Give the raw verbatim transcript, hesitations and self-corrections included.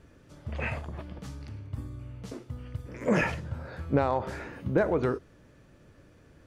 Now, that was a